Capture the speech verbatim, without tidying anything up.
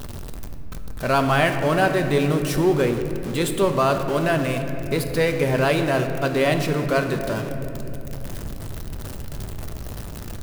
ਰਾਮਾਇਣ ਉਹਨਾਂ ਦੇ ਦਿਲ ਨੂੰ ਛੂਹ ਗਈ, ਜਿਸ ਤੋਂ ਬਾਅਦ ਉਹਨਾਂ ਨੇ ਇਸ 'ਤੇ ਗਹਿਰਾਈ ਨਾਲ ਅਧਿਐਨ ਸ਼ੁਰੂ ਕਰ ਦਿੱਤਾ।